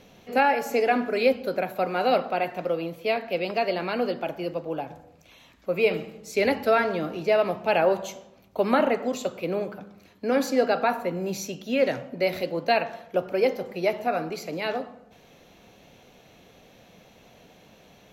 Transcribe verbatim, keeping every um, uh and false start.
Está ese gran proyecto transformador para esta provincia que venga de la mano del Partido Popular. Pues bien, si en estos años, y ya vamos para ocho, con más recursos que nunca, no han sido capaces ni siquiera de ejecutar los proyectos que ya estaban diseñados,